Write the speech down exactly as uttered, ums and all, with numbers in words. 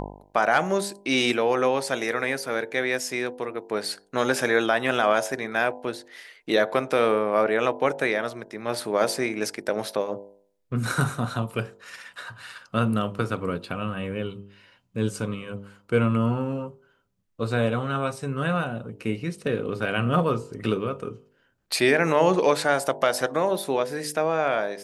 Paramos y luego, luego salieron ellos a ver qué había sido porque pues no les salió el daño en la base ni nada, pues y ya cuando abrieron la puerta ya nos metimos a su base y les quitamos todo. No, pues, oh, no, pues aprovecharon ahí del, del sonido. Pero no, o sea, era una base nueva que dijiste, o sea, eran nuevos los vatos. Sí, eran nuevos, o sea, hasta para ser nuevos, su base sí estaba